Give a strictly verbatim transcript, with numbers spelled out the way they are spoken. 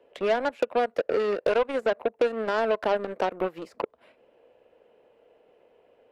Czy ja na przykład y, robię zakupy na lokalnym targowisku.